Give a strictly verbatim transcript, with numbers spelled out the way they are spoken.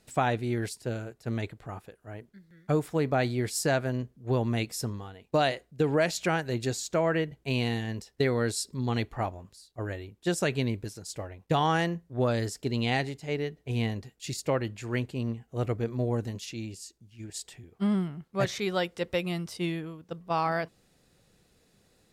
five years to, to make a profit, right? Mm-hmm. Hopefully by year seven, we'll make some money. But the restaurant, they just started and there was money problems already, just like any business starting. Dawn was getting agitated and she started drinking a little bit more than she's used to. Mm. Was I, she like dipping into the bar?